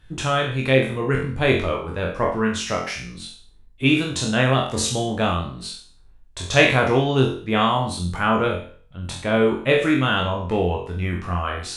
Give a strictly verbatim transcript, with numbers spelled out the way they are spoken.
In time, he gave them a written paper with their proper instructions, even to nail up the small guns, to take out all the, the arms and powder, and to go every man on board the new prize.